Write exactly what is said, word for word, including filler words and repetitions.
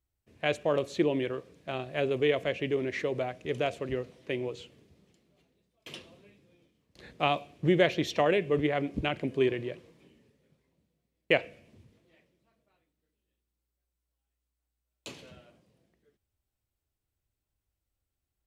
as part of Ceilometer, uh, as a way of actually doing a show back, if that's what your thing was. Uh, we've actually started, but we have not completed yet. Yeah.